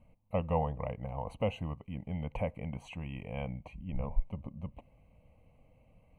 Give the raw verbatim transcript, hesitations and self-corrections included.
are going right now, especially with in, in the tech industry, and you know the the